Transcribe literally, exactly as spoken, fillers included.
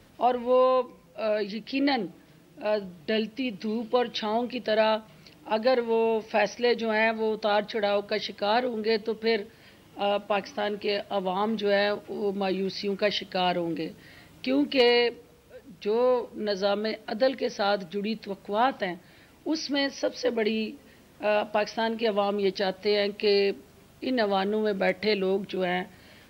और वो यकीनन ढलती धूप और छाँव की तरह अगर वो फैसले जो हैं वो उतार चढ़ाव का शिकार होंगे तो फिर पाकिस्तान के अवाम जो है वो मायूसियों का शिकार होंगे, क्योंकि जो निज़ाम अदल के साथ जुड़ी तवक्कुआत हैं उसमें सबसे बड़ी पाकिस्तान के अवाम ये चाहते हैं कि इन अवानों में बैठे लोग जो हैं